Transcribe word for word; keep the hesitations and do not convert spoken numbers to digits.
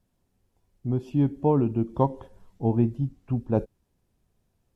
Monsieur Paul de Kock aurait dit tout Platon.